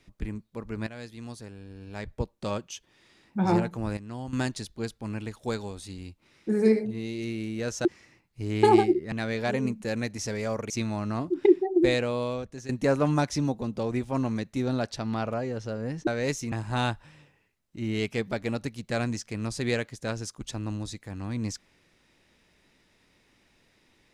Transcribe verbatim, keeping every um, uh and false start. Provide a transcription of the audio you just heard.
prim- por primera vez vimos el iPod Touch, y era Ajá. como de, no manches, puedes ponerle juegos y, Sí. y ya sabes, y a navegar en internet y se veía horrísimo, ¿no? Pero te sentías lo máximo con tu audífono metido en la chamarra, ya sabes, ¿sabes? Y, ajá, y que para que no te quitaran, que no se viera que estabas escuchando música, ¿no? Y ni